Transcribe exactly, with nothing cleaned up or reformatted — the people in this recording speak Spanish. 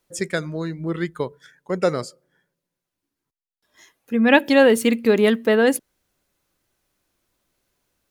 mexican muy, muy rico. Cuéntanos. Primero quiero decir que Uriel Pedo es